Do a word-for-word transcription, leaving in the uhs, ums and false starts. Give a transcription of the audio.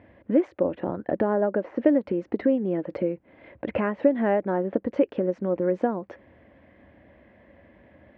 This brought on a dialogue of civilities between the other two, but Catherine heard neither the particulars nor the result.